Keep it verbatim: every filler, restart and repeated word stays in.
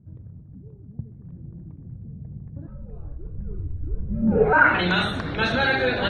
あります。今しばらく